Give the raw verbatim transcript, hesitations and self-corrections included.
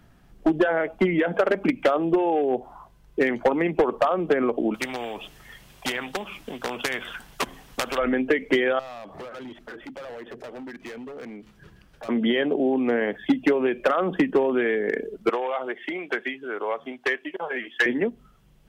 cuya actividad está replicando en forma importante en los últimos tiempos. Entonces, naturalmente queda por analizar si Paraguay se está convirtiendo en también un eh, sitio de tránsito de drogas de síntesis, de drogas sintéticas, de diseño,